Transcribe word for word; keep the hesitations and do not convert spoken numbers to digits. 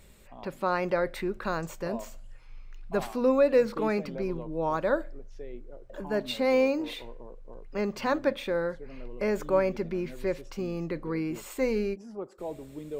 to find our two constants. The fluid is going to be water. The change in temperature is going to be fifteen degrees C. This is what's called the window